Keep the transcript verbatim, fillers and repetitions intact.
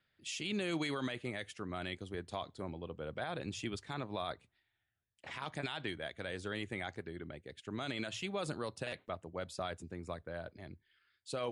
she knew we were making extra money because we had talked to him a little bit about it. And she was kind of like, how can I do that? Could I, is there anything I could do to make extra money? Now, she wasn't real tech about the websites and things like that. And so